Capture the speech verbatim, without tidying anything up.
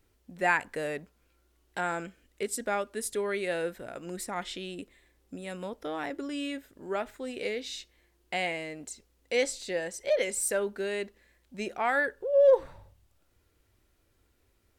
that good. Um, it's about the story of uh, Musashi Miyamoto, I believe, roughly-ish, and it's just, it is so good. The art, woo!